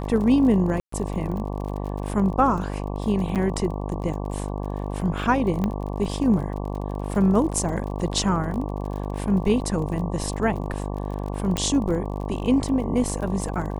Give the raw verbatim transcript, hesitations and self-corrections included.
Doctor Riemann writes of him, "From Bach he inherited the depth, from Haydn the humor, from Mozart the charm, from Beethoven the strength, from Schubert the intimateness of his art,